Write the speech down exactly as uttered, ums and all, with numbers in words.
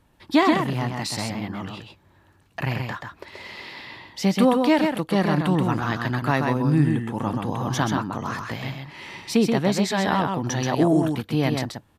Järvihän tässä ennen oli. Reeta. Se tuo Kerttu kerran tulvan aikana kaivoi myllypuron tuohon Sammakkolahteen. Siitä vesi sai alkunsa ja uurti tiensä